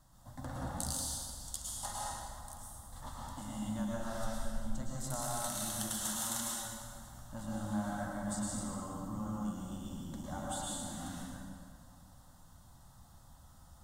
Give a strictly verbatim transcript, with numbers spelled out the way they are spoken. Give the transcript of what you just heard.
Check this out. Doesn't matter if it's